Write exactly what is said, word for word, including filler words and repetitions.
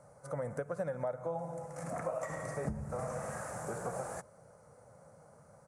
Comenté pues en el marco...